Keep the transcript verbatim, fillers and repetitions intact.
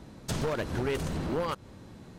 What a great one!